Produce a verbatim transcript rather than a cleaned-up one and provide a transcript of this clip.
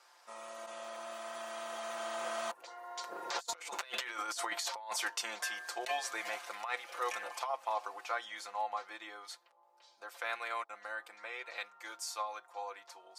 Special thank you to this week's sponsor, T N T Tools. They make the Mighty Probe and the Top Hopper, which I use in all my videos. They're family owned, American made, and good solid quality tools.